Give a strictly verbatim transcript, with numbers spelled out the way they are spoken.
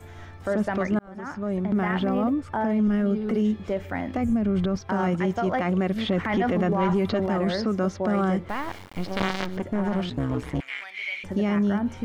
sa spoznala so svojím manželom, s ktorým majú tri takmer už dospelé deti, takmer všetky, teda dve dievčatá už sú dospelé. Ešte pekne zrušila si. Jani